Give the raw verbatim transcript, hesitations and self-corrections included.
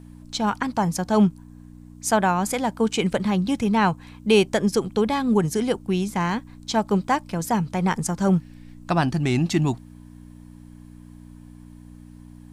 cho an toàn giao thông. Sau đó sẽ là câu chuyện vận hành như thế nào để tận dụng tối đa nguồn dữ liệu quý giá cho công tác kéo giảm tai nạn giao thông. Các bạn thân mến, chuyên mục